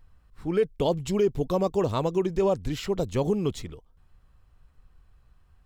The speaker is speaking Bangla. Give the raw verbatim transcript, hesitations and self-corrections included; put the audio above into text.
ফুলের টব জুড়ে পোকামাকড় হামাগুড়ি দেওয়ার দৃশ্যটা জঘন্য ছিল।